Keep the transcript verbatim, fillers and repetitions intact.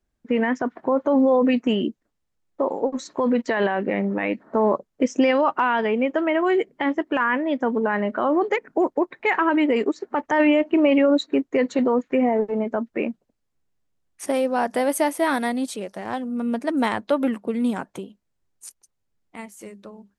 थी ना सबको, तो वो भी थी, तो उसको भी चला गया इनवाइट, तो इसलिए वो आ गई। नहीं तो मेरे को ऐसे प्लान नहीं था बुलाने का, और वो देख उ, उठ के आ भी गई। उसे पता भी है कि मेरी और उसकी इतनी अच्छी दोस्ती है भी नहीं तब भी। सही बात है, वैसे ऐसे आना नहीं चाहिए था यार, म- मतलब मैं तो बिल्कुल नहीं आती ऐसे तो।